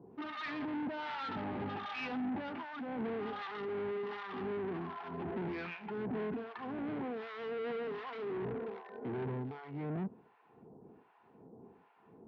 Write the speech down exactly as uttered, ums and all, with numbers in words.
எந்த உறவு எந்த உறவு